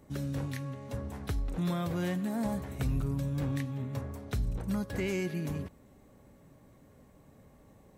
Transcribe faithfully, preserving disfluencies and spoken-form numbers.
මවන හැඟුම් නොතේරි